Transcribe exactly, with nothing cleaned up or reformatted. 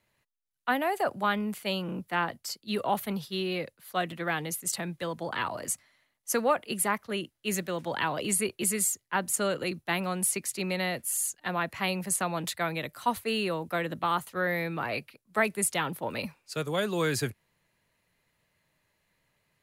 I know that one thing that you often hear floated around is this term billable hours. So what exactly is a billable hour? Is it is this absolutely bang on sixty minutes? Am I paying for someone to go and get a coffee or go to the bathroom? Like, break this down for me. So the way lawyers have